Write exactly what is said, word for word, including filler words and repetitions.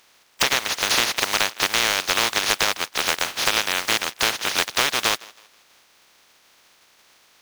Tegemist on siiski mõneti nii-öelda loogilise teadmatusega. Selleni on viinud tööstuslik toidutoot-